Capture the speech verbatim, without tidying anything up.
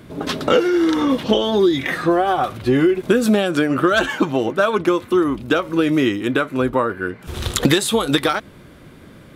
Holy crap, dude. This man's incredible. That would go through definitely me and definitely Parker. This one, the guy